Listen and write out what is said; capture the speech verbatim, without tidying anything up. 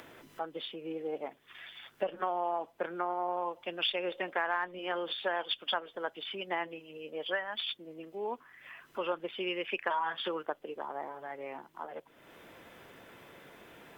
vam decidir de, per, no, per no, que no s'hagués d'encarar ni els responsables de la piscina ni res, ni ningú, doncs vam decidir de ficar seguretat privada a l'àrea.